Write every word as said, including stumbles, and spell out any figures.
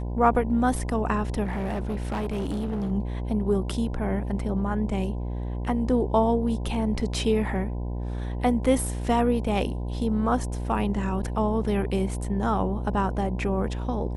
Robert must go after her every Friday evening, and we'll keep her until Monday, and do all we can to cheer her. And this very day he must find out all there is to know about that George Holt.